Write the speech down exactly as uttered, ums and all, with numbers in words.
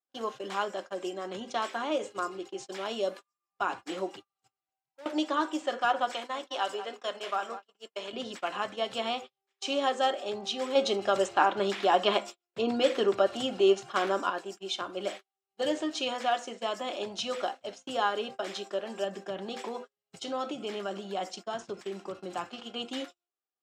कि वो फिलहाल दखल देना नहीं चाहता है। इस मामले की सुनवाई अब बाद में होगी। कोर्ट ने कहा कि सरकार का कहना है कि आवेदन करने वालों के लिए पहले ही बढ़ा दिया गया है। छह हजार एनजीओ है जिनका विस्तार नहीं किया गया है। इनमें तिरुपति, देवस्थानम आदि भी शामिल है। दरअसल छह हजार से ज्यादा एनजीओ का एफसीआरए पंजीकरण रद्द करने को चुनौती देने वाली याचिका सुप्रीम कोर्ट में दाखिल की गई थी।